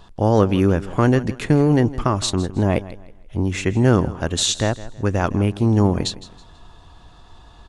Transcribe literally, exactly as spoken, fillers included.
All of you have hunted the coon and possum at night, and you should know how to step without making noise.